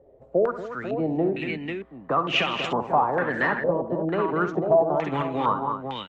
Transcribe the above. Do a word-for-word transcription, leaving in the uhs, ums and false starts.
fourth Street in Newton. Gunshots were fired, and that prompted neighbors to call nine one one.